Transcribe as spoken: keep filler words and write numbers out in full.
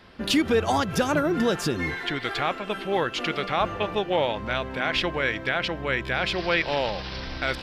Cupid on Donner and Blitzen. To the top of the porch, to the top of the wall. Now dash away, dash away, dash away all. As